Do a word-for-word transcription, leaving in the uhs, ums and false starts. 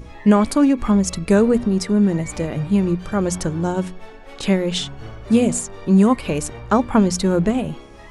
Not till you promise to go with me to a minister and hear me promise to love, cherish. Yes, in your case, I'll promise to obey.